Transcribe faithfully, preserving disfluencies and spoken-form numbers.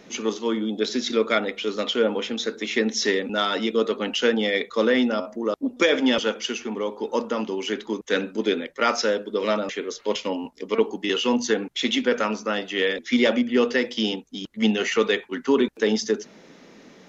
Przy rozwoju inwestycji lokalnych przeznaczyłem osiemset tysięcy na jego dokończenie. Kolejna pula upewnia, że w przyszłym roku oddam do użytku ten budynek. Prace budowlane się rozpoczną w roku bieżącym. Siedzibę tam znajdzie filia biblioteki i Gminny Ośrodek Kultury. Te instytucje